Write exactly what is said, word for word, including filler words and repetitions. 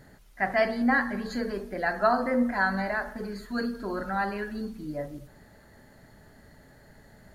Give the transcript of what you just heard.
Catarina ricevette la Golden Camera per il suo ritorno alle Olimpiadi.